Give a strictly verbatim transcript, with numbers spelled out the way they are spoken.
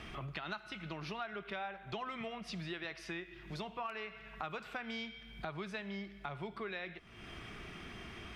Donc un article dans le journal local, dans Le Monde si vous y avez accès, vous en parlez à votre famille, à vos amis, à vos collègues.